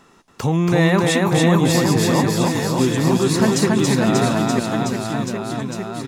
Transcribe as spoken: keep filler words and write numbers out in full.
동네에 혹시 공원이 있어요? 요즘 모두 산책이나